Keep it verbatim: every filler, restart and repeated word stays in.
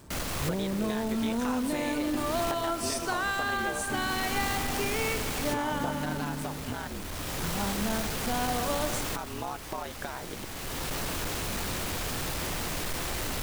วันนี้ทำงานอยู่ที่คาเฟ่อันดับหนึ่งของคนนายกวันดาราสองท่านทำมอดปอยไก่